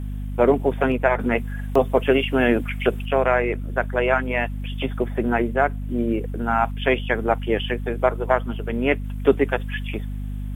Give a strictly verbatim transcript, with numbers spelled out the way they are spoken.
warunków sanitarnych. Rozpoczęliśmy już przedwczoraj zaklejanie przycisków sygnalizacji na przejściach dla pieszych. To jest bardzo ważne, żeby nie dotykać przycisków.